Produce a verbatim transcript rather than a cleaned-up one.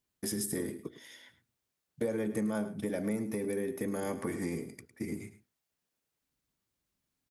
es este, ver el tema de la mente, ver el tema pues de, de,